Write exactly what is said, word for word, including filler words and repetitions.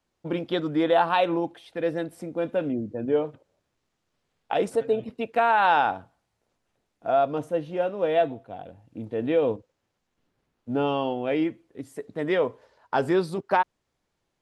O brinquedo dele é a Hilux trezentos e cinquenta mil, entendeu? Aí você tem que ficar ah, massageando o ego, cara, entendeu? Não, aí, cê- entendeu? Às vezes o cara